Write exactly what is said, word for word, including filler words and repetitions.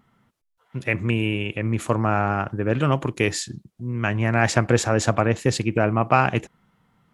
Es mi, es mi forma de verlo, ¿no? Porque es, mañana esa empresa desaparece, se quita del mapa.